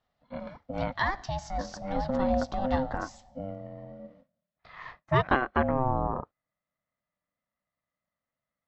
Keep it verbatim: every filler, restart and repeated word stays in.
なんか、あのー、